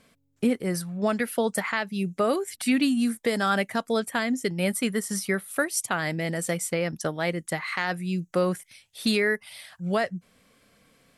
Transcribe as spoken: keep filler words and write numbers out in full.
It is wonderful to have you both. Judy, you've been on a couple of times, and Nancy, this is your first time. And as I say, I'm delighted to have you both here. What